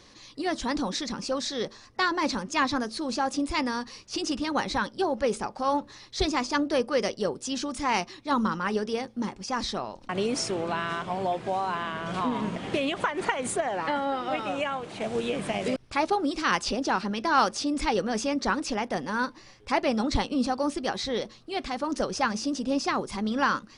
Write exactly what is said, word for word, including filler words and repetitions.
因为传统市场休市，大卖场架上的促销青菜呢，星期天晚上又被扫空，剩下相对贵的有机蔬菜，让妈妈有点买不下手。马铃薯啦、红萝卜啊，哈、嗯，便于换菜色啦，嗯、不一定要全部叶菜类。 台风米塔前脚还没到，青菜有没有先涨起来等呢？台北农产运销公司表示，因为台风走向星期天下午才明朗，